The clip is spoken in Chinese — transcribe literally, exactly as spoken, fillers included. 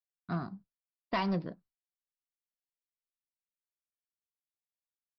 嗯，三个字。